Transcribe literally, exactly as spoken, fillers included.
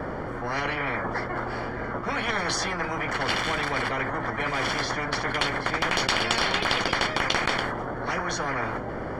Flat hands. Who here has seen the movie called twenty-one about a group of M I T students took on the casino? I was on a